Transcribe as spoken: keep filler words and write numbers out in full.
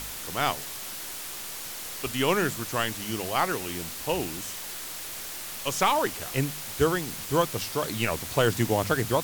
come out. But the owners were trying to unilaterally impose a salary cap. And during throughout the strike, you know, the players do go on strike. Throughout